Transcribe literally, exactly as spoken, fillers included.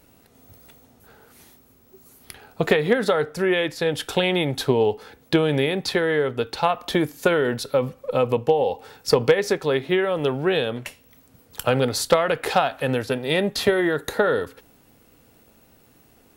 Okay, here's our three eighths inch cleaning tool doing the interior of the top two thirds of, of a bowl. So basically here on the rim, I'm going to start a cut and there's an interior curve.